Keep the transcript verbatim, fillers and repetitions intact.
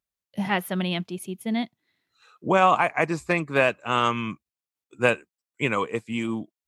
has so many empty seats in it? Well, I, I just think that um, that, you know, if you